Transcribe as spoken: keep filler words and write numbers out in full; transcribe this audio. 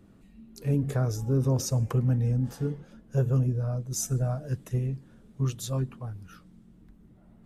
Em caso de adoção permanente, a validade será até os dezoito anos.